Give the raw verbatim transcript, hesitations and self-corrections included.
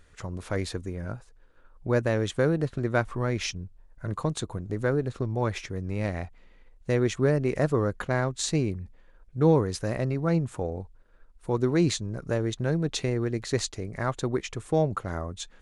on the face of the earth, where there is very little evaporation, and consequently very little moisture in the air, there is rarely ever a cloud seen, nor is there any rainfall, for the reason that there is no material existing out of which to form clouds,